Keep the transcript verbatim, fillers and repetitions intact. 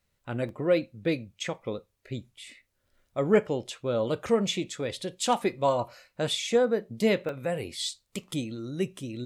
and a great big chocolate peach, a ripple twirl, a crunchy twist, a toffee bar, a sherbet dip, a very sticky, licky